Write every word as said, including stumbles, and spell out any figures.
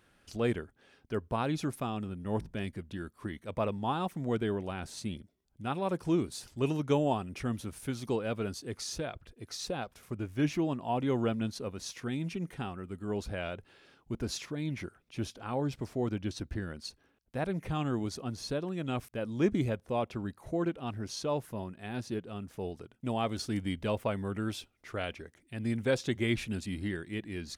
Later, their bodies were found in the north bank of Deer Creek, about a mile from where they were last seen. Not a lot of clues, little to go on in terms of physical evidence except, except for the visual and audio remnants of a strange encounter the girls had with a stranger just hours before their disappearance. That encounter was unsettling enough that Libby had thought to record it on her cell phone as it unfolded. No, obviously the Delphi murders, tragic. And the investigation, as you hear, it is